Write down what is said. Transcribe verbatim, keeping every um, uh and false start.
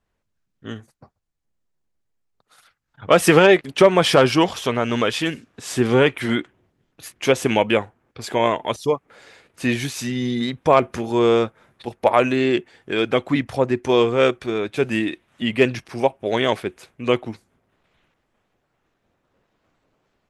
Hmm. Ouais, c'est vrai, que, tu vois, moi je suis à jour sur nanomachine. C'est vrai que, tu vois, c'est moins bien. Parce qu'en en soi, c'est juste, il, il parle pour, euh, pour parler. Euh, d'un coup, il prend des power-up. Euh, tu vois, des, il gagne du pouvoir pour rien, en fait. D'un coup.